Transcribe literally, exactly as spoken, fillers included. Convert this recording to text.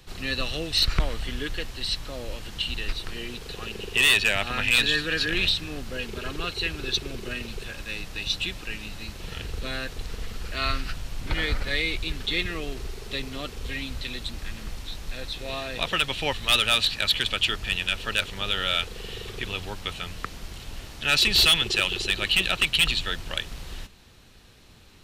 You know, the whole skull, if you look at the skull of a cheetah, it's very tiny. It is, yeah. Um, my hands so they've got a very small brain, but I'm not saying with a small brain they, they're stupid or anything. Right. But, um, you know, they, in general, they're not very intelligent animals. That's why... Well, I've heard that before from others. I was, I was curious about your opinion. I've heard that from other uh, people who have worked with them. And I've seen some intelligence things. Like, I think Kenji's very bright.